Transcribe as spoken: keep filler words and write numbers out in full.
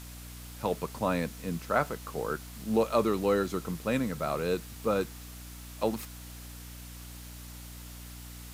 help a client in traffic court. Lo- other lawyers are complaining about it, but